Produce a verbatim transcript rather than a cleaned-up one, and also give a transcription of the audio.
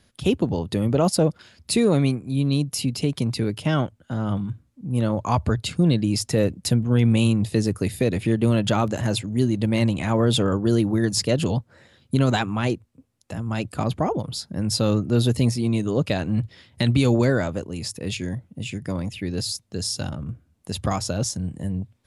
capable of doing. But also, too, I mean, you need to take into account, um, you know, opportunities to to remain physically fit. If you're doing a job that has really demanding hours or a really weird schedule, you know, that might that might cause problems. And so those are things that you need to look at and and be aware of, at least as you're as you're going through this this um, this process and and